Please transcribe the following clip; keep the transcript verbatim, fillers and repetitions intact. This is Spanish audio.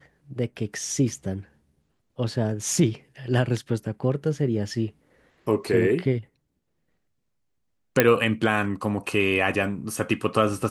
de que existan. O sea, sí, la respuesta corta sería sí. Ok. Solo que, Pero en plan, como que hayan, o sea, tipo todas estas